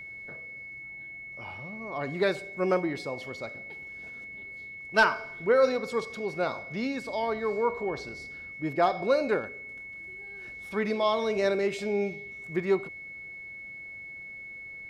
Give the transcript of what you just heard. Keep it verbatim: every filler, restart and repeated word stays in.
Oh, all right, you guys remember yourselves for a second. Now, where are the open source tools now? These are your workhorses. We've got Blender, three D modeling, animation, video.